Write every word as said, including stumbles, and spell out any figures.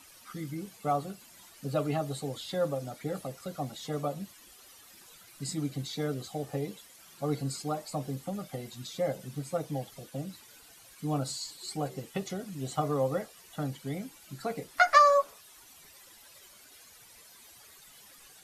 preview browser is that we have this little share button up here. If I click on the share button, you see we can share this whole page, or we can select something from the page and share it. We can select multiple things. If you want to select a picture, you just hover over it, turns green, and click it.